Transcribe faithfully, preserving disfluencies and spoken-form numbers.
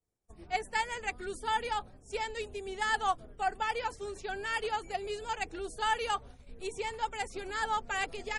Está en el reclusorio siendo intimidado por varios funcionarios del mismo reclusorio y siendo presionado para que ya